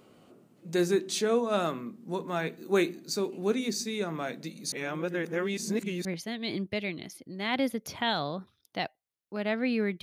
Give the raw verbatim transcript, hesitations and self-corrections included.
Does it show um what my wait? So what do you see on my? Do you, yeah, I'm there. There we sneaky resentment and bitterness, and that is a tell that whatever you were